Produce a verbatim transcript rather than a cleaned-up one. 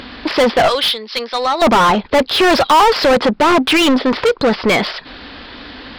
says the ocean sings a lullaby that cures all sorts of bad dreams and sleeplessness.